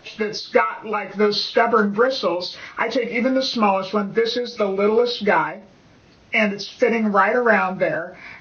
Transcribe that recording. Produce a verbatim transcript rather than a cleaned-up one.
that's got like those stubborn bristles, I take even the smallest one. This is the littlest guy, and it's fitting right around there.